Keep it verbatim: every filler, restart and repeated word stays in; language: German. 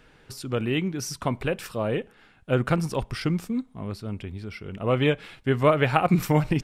zu überlegen. Es ist komplett frei. Du kannst uns auch beschimpfen, aber das wäre natürlich nicht so schön. Aber wir, wir, wir haben vor, nichts